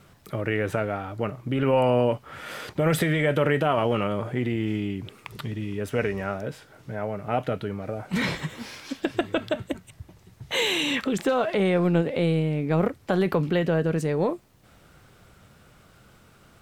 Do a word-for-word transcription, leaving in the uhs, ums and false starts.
Horri ezaka, bueno, Bilbo Donostitik etorrita, ba, bueno, hiri, hiri ezberdina da, ez? Baina, bueno, adaptatu imar da. Justo, eh, bueno, eh, gaur talde kompleto etorri zaigu.